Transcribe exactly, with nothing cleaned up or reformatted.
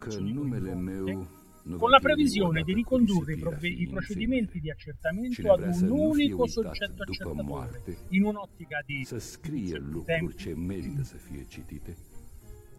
con la previsione di ricondurre i procedimenti di accertamento ad un unico soggetto accertatore, in un'ottica di tempi